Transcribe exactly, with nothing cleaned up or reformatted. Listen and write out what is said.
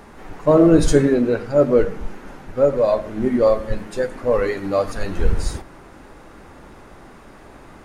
Connolly studied under Herbert Bevanoff in New York and Jack Corey in Los Angeles.